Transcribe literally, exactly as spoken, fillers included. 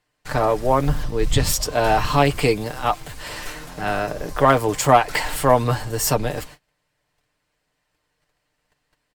Car one, we're just uh, hiking up uh, gravel track from the summit of